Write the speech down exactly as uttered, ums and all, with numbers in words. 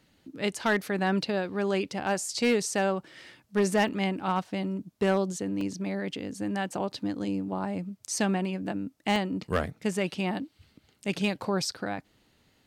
it's hard for them to relate to us too. So resentment often builds in these marriages, and that's ultimately why so many of them end. Right. Because they can't, they can't course correct.